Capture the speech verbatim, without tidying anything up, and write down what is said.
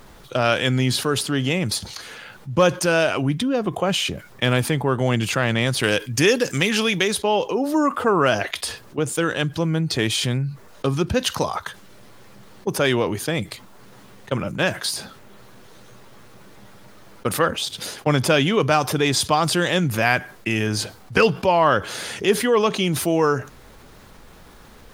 uh, in these first three games. But uh, we do have a question, and I think we're going to try and answer it. Did Major League Baseball overcorrect with their implementation of the pitch clock? We'll tell you what we think coming up next. But first, I want to tell you about today's sponsor, and that is Built Bar. If you're looking for